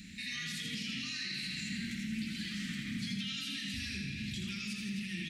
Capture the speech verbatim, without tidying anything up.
in our social life. twenty ten, twenty ten